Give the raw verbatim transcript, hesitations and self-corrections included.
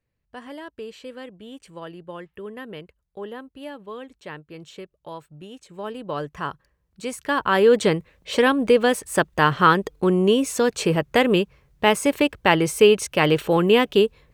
पहला पेशेवर beach volleyball tournament Olympia world championship of beach volleyball था, जिसका आयोजन श्रम दिवस सप्ताहांत उन्नीस सौ छिहत्तर में पैसिफ़िक पैलिसेड्स, कैलिफ़ोर्निया के